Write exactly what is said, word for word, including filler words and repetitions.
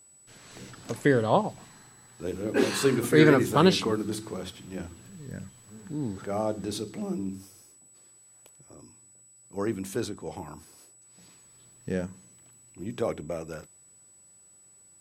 No fear at all. They don't, don't seem to fear even anything, according to this question. Yeah. Yeah. Ooh. God, discipline, um, or even physical harm. Yeah. You talked about that